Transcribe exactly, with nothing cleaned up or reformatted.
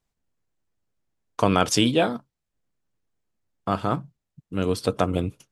Con arcilla, ajá, me gusta también.